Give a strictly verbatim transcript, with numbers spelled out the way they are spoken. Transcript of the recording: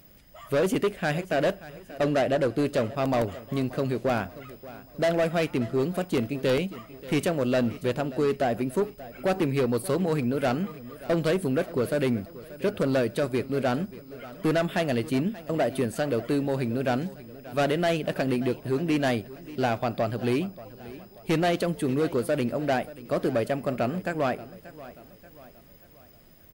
Với diện tích hai héc ta đất, ông Đại đã đầu tư trồng hoa màu nhưng không hiệu quả. Đang loay hoay tìm hướng phát triển kinh tế, thì trong một lần về thăm quê tại Vĩnh Phúc, qua tìm hiểu một số mô hình nuôi rắn, ông thấy vùng đất của gia đình rất thuận lợi cho việc nuôi rắn. Từ năm hai nghìn không trăm lẻ chín, ông Đại chuyển sang đầu tư mô hình nuôi rắn, và đến nay đã khẳng định được hướng đi này là hoàn toàn hợp lý. Hiện nay trong chuồng nuôi của gia đình ông Đại có từ bảy trăm con rắn các loại.